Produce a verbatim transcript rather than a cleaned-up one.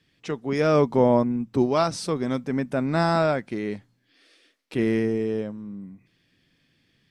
Mucho cuidado con tu vaso, que no te metan nada, que, que,